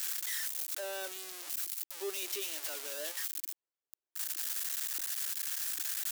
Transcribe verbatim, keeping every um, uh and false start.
um, bonitinha, estás a ver?